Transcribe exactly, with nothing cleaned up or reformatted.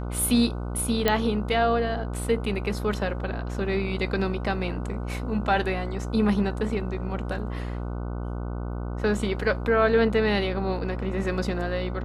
si, si la gente ahora se tiene que esforzar para sobrevivir económicamente un par de años, imagínate siendo inmortal. O sea, sí, pro- probablemente me daría como una crisis emocional ahí,